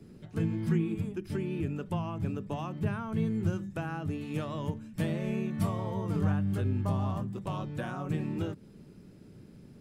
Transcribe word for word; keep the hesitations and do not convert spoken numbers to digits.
Tree, the tree in the bog, and the bog down in the valley, oh. Hey ho, the rattling bog, the bog down in the